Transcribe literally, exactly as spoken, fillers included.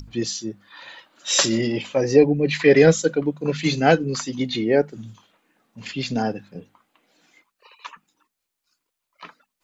ver se, se fazia alguma diferença. Acabou que eu não fiz nada, não segui dieta, não, não fiz nada, cara.